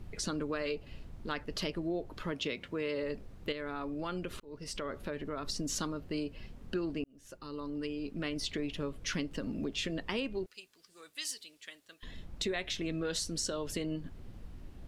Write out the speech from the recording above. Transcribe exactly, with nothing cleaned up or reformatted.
underway, like the Take a Walk project, where there are wonderful historic photographs in some of the buildings along the main street of Trentham, which enable people who are visiting Trentham to actually immerse themselves in